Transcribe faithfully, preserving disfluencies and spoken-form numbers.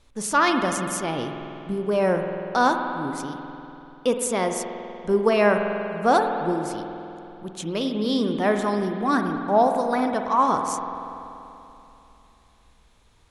The sign doesn't say, beware a woozy. It says, beware the woozy, which may mean there's only one in all the land of Oz.